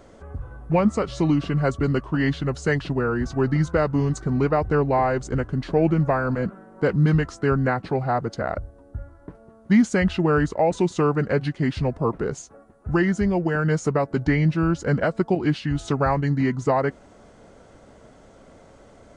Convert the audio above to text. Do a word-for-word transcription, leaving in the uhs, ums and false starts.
One such solution has been the creation of sanctuaries where these baboons can live out their lives in a controlled environment that mimics their natural habitat. These sanctuaries also serve an educational purpose, raising awareness about the dangers and ethical issues surrounding the exotic